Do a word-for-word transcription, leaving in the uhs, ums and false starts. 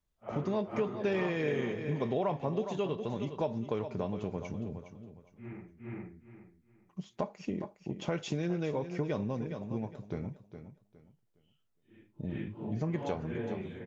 고등학교 때 뭔가 너랑 반도 찢어졌잖아. 이과, 문과 이렇게 나눠져가지고. 음, 음. 그래서 딱히 뭐잘 지내는 애가 기억이 안 나네. 고등학교 때는. 어, 인상 깊지 않은데.